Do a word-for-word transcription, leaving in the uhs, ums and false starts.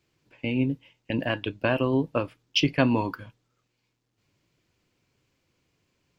campaign and at the Battle of Chickamauga.